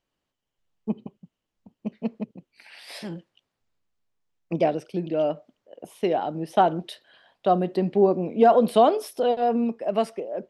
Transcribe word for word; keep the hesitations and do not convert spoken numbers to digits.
Ja, das klingt ja sehr amüsant da mit den Burgen. Ja, und sonst, ähm, was g